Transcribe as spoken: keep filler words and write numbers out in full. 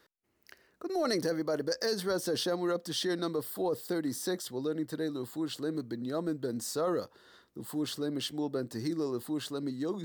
Good morning to everybody. Be'ezras Hashem, we're up to shir number four thirty-six. We're learning today L'Refuah Shlema ben Yamin ben Sarah, L'Refuah Shlema Shmuel ben Tehila, L'Refuah Shlema